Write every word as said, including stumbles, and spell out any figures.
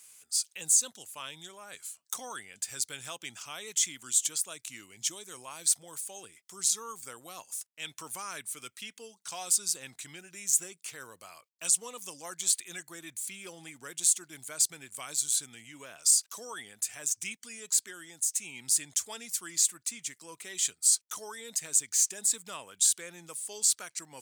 and simplifying your life. Corient has been helping high achievers just like you enjoy their lives more fully, preserve their wealth, and provide for the people, causes, and communities they care about. As one of the largest integrated fee-only registered investment advisors in the U S, Corient has deeply experienced teams in twenty-three strategic locations. Corient has extensive knowledge spanning the full spectrum of